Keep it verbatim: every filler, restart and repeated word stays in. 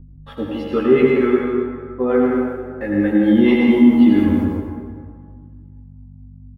son pistolet que Paul elle maniait inutilement.